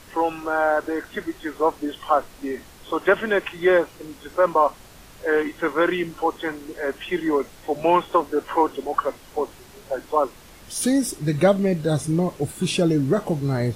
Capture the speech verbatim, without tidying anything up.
from uh, the activities of this past year. So definitely, yes, in December, uh, it's a very important uh, period for most of the pro-democracy forces inside Swazi. Since the government does not officially recognize